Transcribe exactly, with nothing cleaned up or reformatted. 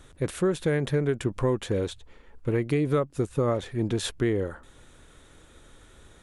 At first I intended to protest, but I gave up the thought in despair.